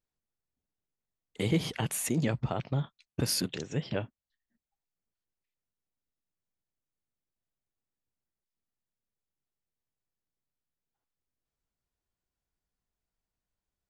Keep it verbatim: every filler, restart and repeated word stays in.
Ich als Seniorpartner? Bist du dir sicher?